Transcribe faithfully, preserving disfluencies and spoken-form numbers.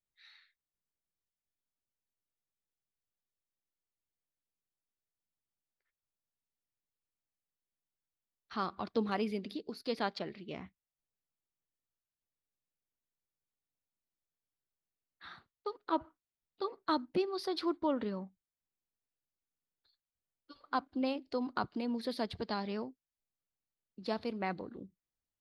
हाँ, और तुम्हारी जिंदगी उसके साथ चल रही है। तुम अब तुम अब भी मुझसे झूठ बोल रहे हो। तुम अपने तुम अपने मुंह से सच बता रहे हो या फिर मैं बोलूं?